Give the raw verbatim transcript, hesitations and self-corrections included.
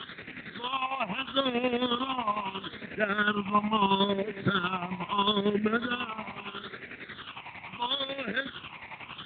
هزاران در ماتم آمدم